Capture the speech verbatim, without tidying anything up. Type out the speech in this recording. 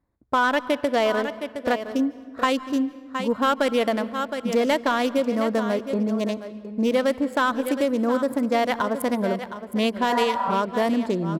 പാറക്കെട്ട് കയറൽ, trekking, hiking, ഗുഹാപര്യടനം, ജല കായിക വിനോദങ്ങൾ എന്നിങ്ങനെ നിരവധി സാഹസിക വിനോദസഞ്ചാര അവസരങ്ങളും മേഘാലയ വാഗ്ദാനം ചെയ്യുന്നു.